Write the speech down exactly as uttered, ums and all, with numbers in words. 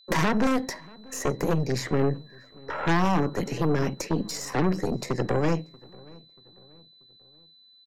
"Tablet," said the Englishman, proud that he might teach something to the boy.